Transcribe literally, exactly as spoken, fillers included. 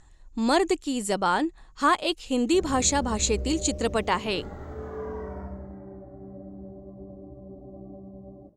मर्द की जबान हा एक हिंदी भाषा भाषेतील चित्रपट आहे.